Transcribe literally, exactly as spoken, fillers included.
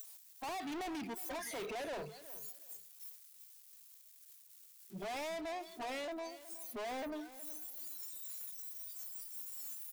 Ah, vino mi putazo, claro. Bueno, bueno, bueno.